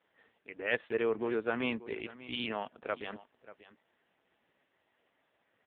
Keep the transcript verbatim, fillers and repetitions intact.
ed essere orgogliosamente e fino trapiantato